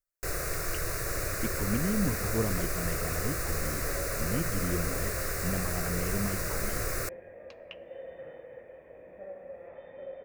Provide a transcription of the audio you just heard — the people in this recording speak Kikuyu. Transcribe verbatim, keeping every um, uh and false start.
Ikũmi na ĩmwe kũgũra maita na igana rĩa ikũmi nĩ ngiri ĩmwe na magana merĩ ma ikũmi.